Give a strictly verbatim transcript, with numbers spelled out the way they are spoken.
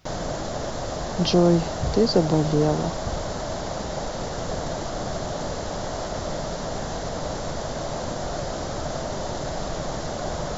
джой ты заболела